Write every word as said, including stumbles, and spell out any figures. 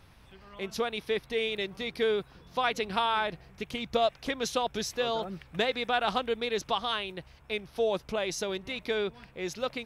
in twenty fifteen, and Dooku fighting hard to keep up. Kim Usopp is still well maybe about one hundred meters behind in fourth place. So Ndiku is looking